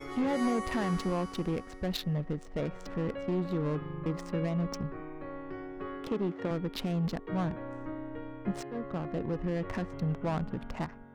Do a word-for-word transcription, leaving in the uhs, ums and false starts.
He had no time to alter the expression of his face for its usual grave serenity. Kitty saw the change at once, and spoke of it with her accustomed want of tact.